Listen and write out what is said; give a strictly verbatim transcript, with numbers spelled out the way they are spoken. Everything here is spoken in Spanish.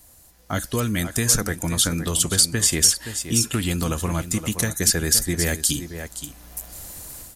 Actualmente se reconocen dos subespecies, incluyendo la forma típica que se describe aquí.